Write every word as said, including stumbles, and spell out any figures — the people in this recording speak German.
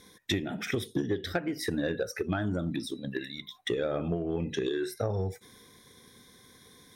Den Abschluss bildet traditionell das gemeinsam gesungene Lied Der Mond ist auf.